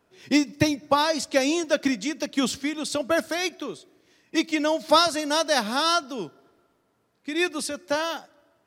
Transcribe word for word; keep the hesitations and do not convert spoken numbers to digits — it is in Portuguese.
E tem pais que ainda acreditam que os filhos são perfeitos e que não fazem nada errado. Querido, você está